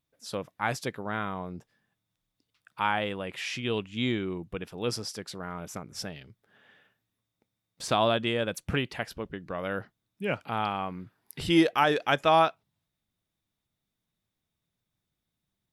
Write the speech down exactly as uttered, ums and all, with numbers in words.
So if I stick around, I like shield you, but if Alyssa sticks around, it's not the same. Solid idea. That's pretty textbook Big Brother. Yeah. Um, he, I, I thought